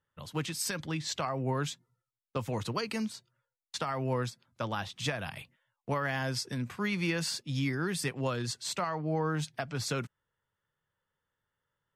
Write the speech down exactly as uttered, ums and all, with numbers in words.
which is simply Star Wars The Force Awakens, Star Wars The Last Jedi. Whereas in previous years, it was Star Wars Episode